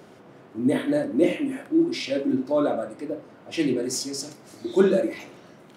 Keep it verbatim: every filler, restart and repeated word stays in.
وان احنا نحمي حقوق الشباب اللي طالع بعد كده عشان يمارس السياسه بكل اريحيه.